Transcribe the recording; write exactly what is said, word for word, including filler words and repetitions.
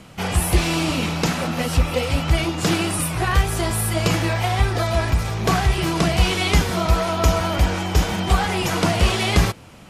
See, confess your faith in Jesus Christ as Savior and Lord. What are you waiting for? What are you waiting for?